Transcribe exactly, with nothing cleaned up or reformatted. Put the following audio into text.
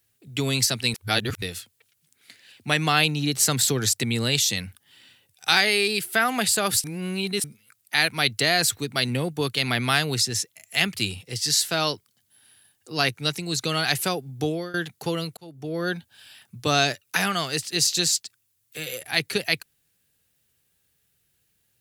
doing something productive. My mind needed some sort of stimulation. I found myself needed at my desk with my notebook, and my mind was just empty. It just felt like nothing was going on. I felt bored, quote unquote bored, but I don't know. It's it's just I could I.